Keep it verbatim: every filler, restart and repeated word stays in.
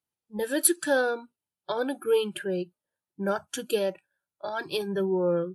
never to come on a green twig, not to get on in the world.